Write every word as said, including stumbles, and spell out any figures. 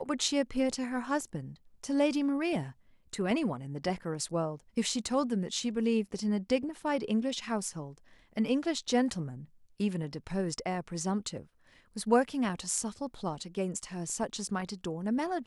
would she appear to her husband, to Lady Maria, to anyone in the decorous world, if she told them that she believed that in a dignified English household, an English gentleman, even a deposed heir presumptive, was working out a subtle plot against her such as might adorn a melodrama?